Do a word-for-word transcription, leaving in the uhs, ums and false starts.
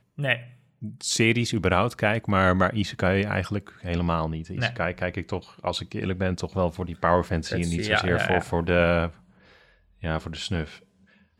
Nee. Series überhaupt kijk, maar, maar Isekai eigenlijk helemaal niet. Isekai nee. kijk ik toch, als ik eerlijk ben, toch wel voor die power fantasy en niet zozeer ja, ja, ja. Voor, voor, de, ja, voor de snuf.